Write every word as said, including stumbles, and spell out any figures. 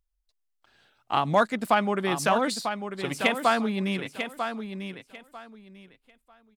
Uh, market defined motivated uh, sellers. Market defined motivated so if you sellers. can't find what you need, it can't find what you need, it can't find what you need, it can't find what you need.